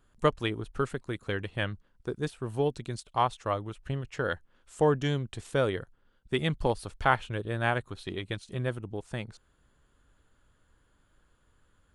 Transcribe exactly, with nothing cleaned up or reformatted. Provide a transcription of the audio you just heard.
Abruptly, it was perfectly clear to him that this revolt against Ostrog was premature, foredoomed to failure, the impulse of passionate inadequacy against inevitable things.